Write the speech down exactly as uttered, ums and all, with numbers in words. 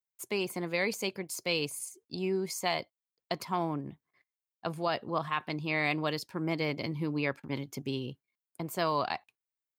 space, in a very sacred space, you set a tone of what will happen here and what is permitted and who we are permitted to be. And so I,